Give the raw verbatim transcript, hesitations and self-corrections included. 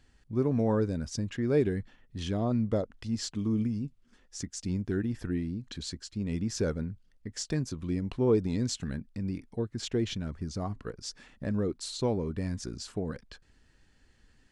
Little more than a century later, Jean-Baptiste Lully, sixteen thirty-three to sixteen eighty-seven, extensively employed the instrument in the orchestration of his operas and wrote solo dances for it.